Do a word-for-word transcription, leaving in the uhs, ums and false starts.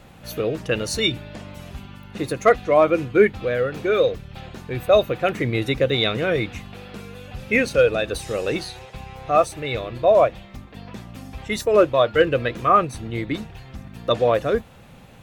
Tennessee. She's a truck driving, boot-wearing girl who fell for country music at a young age. Here's her latest release, Pass Me On By. She's followed by Brenda McMahon's newbie, The White Oak,